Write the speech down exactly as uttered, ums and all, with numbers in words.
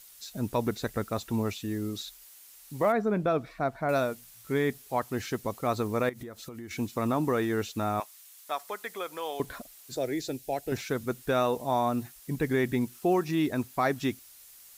and public sector customers use. Verizon and Dell have had a great partnership across a variety of solutions for a number of years now. Of particular note is our recent partnership with Dell on integrating four G and five G